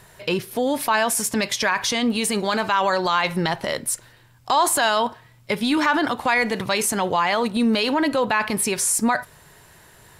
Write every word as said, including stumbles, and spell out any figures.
a full file system extraction using one of our live methods. Also, if you haven't acquired the device in a while, you may want to go back and see if Smart